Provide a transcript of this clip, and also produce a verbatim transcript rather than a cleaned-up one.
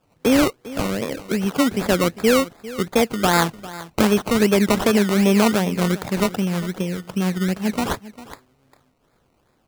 Et, euh, et du coup, on peut savoir que peut-être bah, investir les bonnes personnes au bon moment dans, dans les projets qu'on a envie de, qu'on a envie de mettre en place.